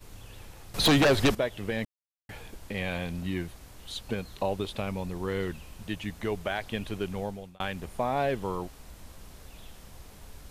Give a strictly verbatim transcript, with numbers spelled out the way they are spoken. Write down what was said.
So you guys get back to Vancouver, and you've spent all this time on the road. Did you go back into the normal nine to five, or